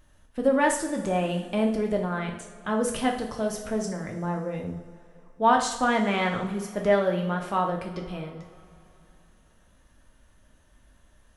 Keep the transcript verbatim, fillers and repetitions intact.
For the rest of the day and through the night, I was kept a close prisoner in my room, watched by a man on whose fidelity my father could depend.